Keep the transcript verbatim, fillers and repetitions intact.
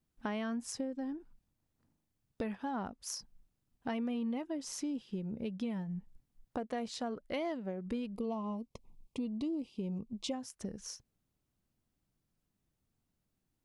I answer them, perhaps I may never see him again, but I shall ever be glad to do him justice.